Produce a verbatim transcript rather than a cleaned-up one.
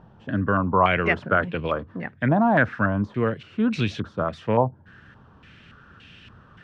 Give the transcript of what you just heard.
and burn brighter, Definitely. respectively. Yeah. And then I have friends who are hugely successful